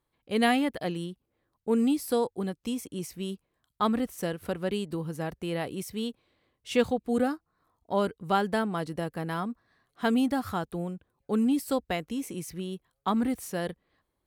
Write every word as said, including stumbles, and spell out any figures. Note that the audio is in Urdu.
عنایت علی انیس سو انتیس عیسوی امرتسر فروری دو ہزار تیرہ عیسوی شیخوپورہ اور والدہ ماجدہ کا نام حمیدہ خاتون انیس سو پینتیس عیسوی امرتسر